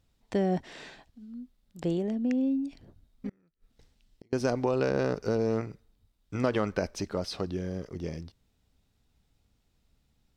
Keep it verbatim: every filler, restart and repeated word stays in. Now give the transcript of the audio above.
vélemény? Igazából ö, ö, nagyon tetszik az, hogy ö, ugye egy